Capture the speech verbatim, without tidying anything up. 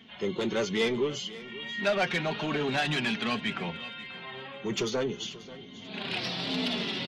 ¿Te encuentras bien, Gus? Nada que no cure un año en el trópico. Muchos daños.